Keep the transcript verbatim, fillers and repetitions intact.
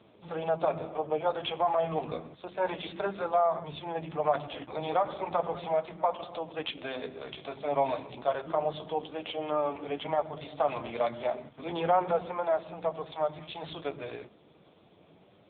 străinătate, pe o perioadă ceva mai lungă, să se înregistreze la misiunile diplomatice. În Irak sunt aproximativ patru sute optzeci de cetățeni români, din care cam o sută optzeci în regiunea Kurdistanului irakian. În Iran, de asemenea, sunt aproximativ cinci sute de